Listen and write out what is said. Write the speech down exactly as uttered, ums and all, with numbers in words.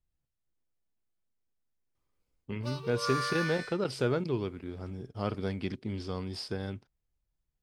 Hı hı. Ya seni sevmeyen kadar seven de olabiliyor. Hani harbiden gelip imzanı isteyen.